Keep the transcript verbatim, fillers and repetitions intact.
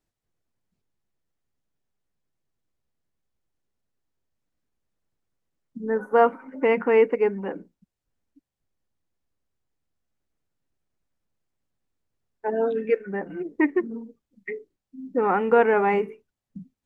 بالظبط، هي كويسة جدا. اه جدا. نبقى نجرب عادي.